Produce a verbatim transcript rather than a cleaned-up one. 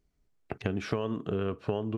Yani şu an e, puan